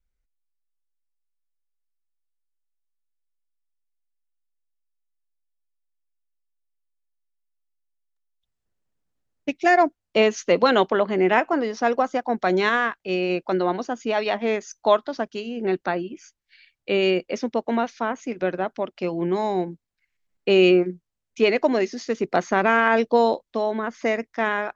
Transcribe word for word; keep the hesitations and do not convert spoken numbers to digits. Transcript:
Sí, claro. Este, bueno, por lo general, cuando yo salgo así acompañada, eh, cuando vamos así a viajes cortos aquí en el país, eh, es un poco más fácil, ¿verdad? Porque uno eh, tiene, como dice usted, si pasara algo todo más cerca